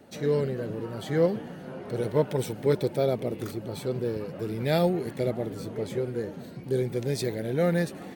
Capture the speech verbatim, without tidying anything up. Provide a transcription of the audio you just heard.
Y la coordinación, pero después por supuesto está la participación de, del I N A U, está la participación de, de la Intendencia de Canelones.